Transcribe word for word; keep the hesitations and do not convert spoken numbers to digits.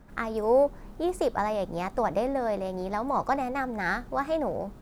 อายุยี่สิบอะไรอย่างเงี้ยตรวจได้เลยอะไรอย่างนี้แล้วหมอก็แนะนำนะว่าให้หนู